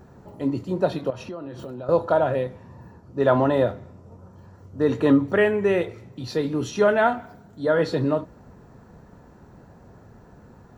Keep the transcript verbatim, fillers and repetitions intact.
en distintas situaciones, o en las dos caras de, de la moneda, del que emprende y se ilusiona y a veces no